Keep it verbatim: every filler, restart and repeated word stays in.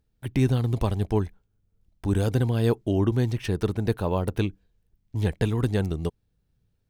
കിട്ടിയതാണെന്ന് പറഞ്ഞപ്പോൾ പുരാതനമായ ഓടുമേഞ്ഞ ക്ഷേത്രത്തിന്റെ കവാടത്തിൽ ഞെട്ടലോടെ ഞാൻ നിന്നു.